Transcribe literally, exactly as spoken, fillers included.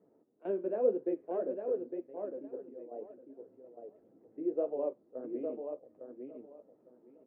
I mean, but that was a big part. Of that was a big part of people feel like people feel like these level up our meetings.